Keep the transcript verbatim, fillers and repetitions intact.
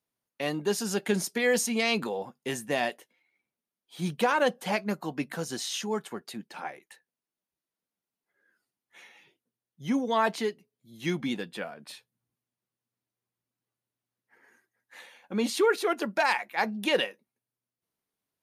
and this is a conspiracy angle, is that he got a technical because his shorts were too tight. You watch it, you be the judge. I mean, short shorts are back. I get it.